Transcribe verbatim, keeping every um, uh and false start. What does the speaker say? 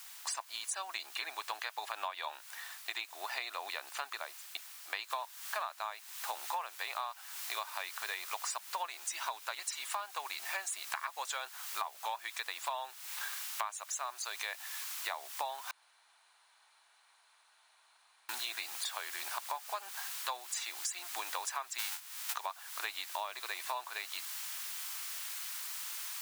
十二週年紀念活動嘅部分內容。呢啲古希老人分別嚟自美國、加拿大同哥倫比亞，呢個係佢哋六十多年之後第一次返到年輕時打過仗、流過血嘅地方。八十三歲嘅尤邦五二年隨聯合國軍到朝鮮半島參戰，佢話佢哋熱愛呢個地方，佢哋熱